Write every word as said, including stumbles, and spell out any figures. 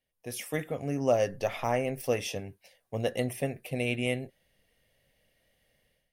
This frequently led to high inflation when the infant Canadian